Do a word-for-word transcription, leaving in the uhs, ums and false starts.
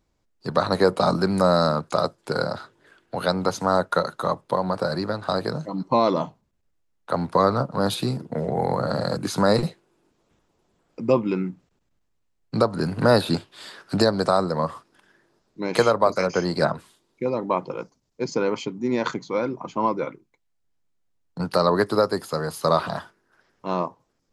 يبقى احنا كده اتعلمنا بتاعت آه، مغنية اسمها ك- كاباما تقريبا، حاجة كده. كامبالا. كامبالا ماشي، ودي اسمها ايه؟ دبلن. دبلن ماشي. دي بنتعلم اهو. كده ماشي أربعة تلاتة ليك يا عم. كده أربعة تلاتة. اسأل يا باشا، اديني آخر سؤال عشان أقضي عليك. انت لو جبت ده تكسب يا الصراحة. اه.